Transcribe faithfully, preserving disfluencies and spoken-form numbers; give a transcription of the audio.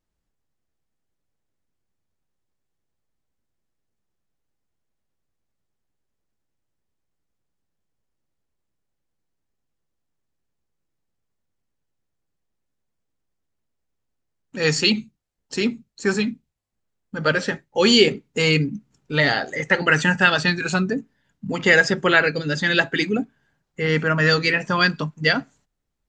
Eh, sí, sí, sí o sí, me parece. Oye, eh, la- esta comparación está demasiado interesante. Muchas gracias por la recomendación en las películas, eh, pero me tengo que ir en este momento, ¿ya?